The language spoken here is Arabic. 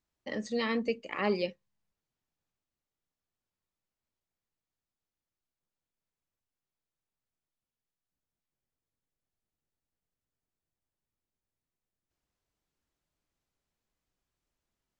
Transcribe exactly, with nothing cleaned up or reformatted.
الأنسولين عندك عالية.